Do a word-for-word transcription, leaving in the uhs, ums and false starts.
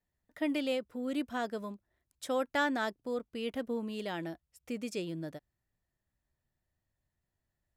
ഉത്തരാഖണ്ഡിലെ ഭൂരിഭാഗവും ഛോട്ടാ നാഗ്പൂർ പീഠഭൂമിയിലാണ് സ്ഥിതി ചെയ്യുന്നത്.